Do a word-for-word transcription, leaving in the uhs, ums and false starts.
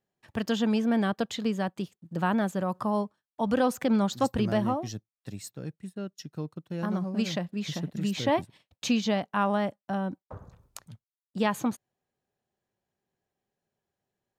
Pretože my sme natočili za tých dvanásť rokov obrovské množstvo príbehov. Že tristo epizód, či koľko to je? Áno, vyše, vyše, vyše. Čiže, ale uh, ja som